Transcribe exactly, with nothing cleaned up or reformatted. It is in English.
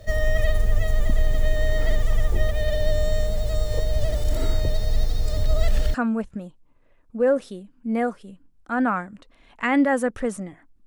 Come with me. Will he, nil he, unarmed, and as a prisoner,